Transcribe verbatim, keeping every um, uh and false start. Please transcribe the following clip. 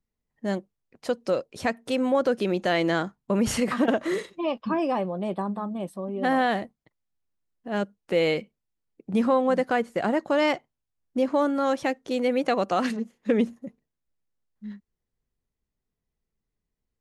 なんちょっと百均もどきみたいなお店あ、がね、海外もね、だんだんね、そういうの。はい、あって、日本語うんで書いてて、あれこれ、日本の百均で見たことあるみたいな。